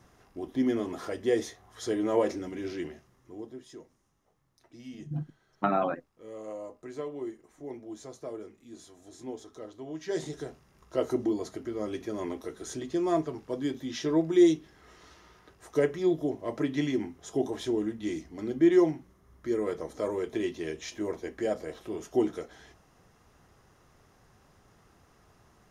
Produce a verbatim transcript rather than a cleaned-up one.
вот именно находясь в соревновательном режиме. Ну вот и все. И э, призовой фонд будет составлен из взноса каждого участника, как и было с капитан-лейтенантом, как и с лейтенантом, по две тысячи рублей в копилку. Определим, сколько всего людей мы наберем. Первое, там, второе, третье, четвертое, пятое, кто, сколько.